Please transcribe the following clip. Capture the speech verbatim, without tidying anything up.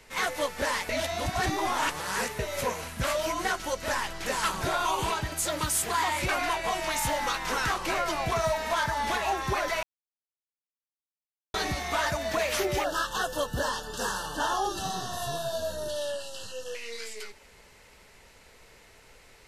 Ever back, no more I can never back down. I put my heart into my swag, I'm always on my grind. Got the world wide awake. By the way, can I ever back down?